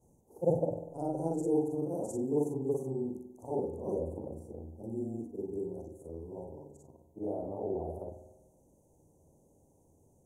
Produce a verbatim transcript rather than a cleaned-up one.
And as it all turned out, so lovely, lovely holiday, oh yeah, from Excellent. And you've been doing that for a long, long time. Yeah, my whole life.